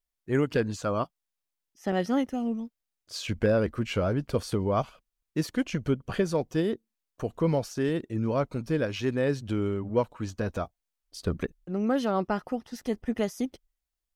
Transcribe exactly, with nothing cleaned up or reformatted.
Hello Camille, ça va? Ça va bien et toi, Romain? Super, écoute, je suis ravi de te recevoir. Est-ce que tu peux te présenter pour commencer et nous raconter la genèse de Work with Data, s'il te plaît? Donc moi, j'ai un parcours tout ce qui est plus classique.